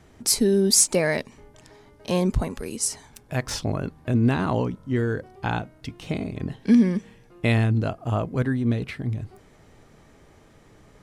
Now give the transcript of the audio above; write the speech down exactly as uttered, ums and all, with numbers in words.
to Sterrett in Point Breeze. Excellent. And now you're at Duquesne. Mm-hmm. And uh, what are you majoring in?